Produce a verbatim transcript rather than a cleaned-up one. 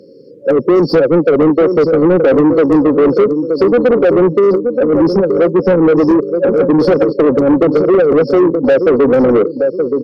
চলছে এখন তদন্ত সেশনে তদন্ত কিন্তু চলছে। সেক্ষেত্রে তদন্তের পুলিশের কাছ থেকে জানতে চাইলে অবশ্যই ব্যবস্থা জানাবে।